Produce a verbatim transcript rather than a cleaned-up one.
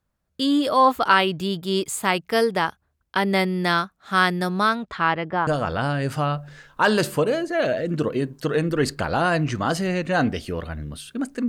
ꯏ of I ꯗꯤꯒꯤ ꯁꯥꯏꯀꯜꯗ ꯑꯅꯟꯅ ꯍꯥꯟꯅ ꯃꯥꯡ ꯊꯥꯔꯒ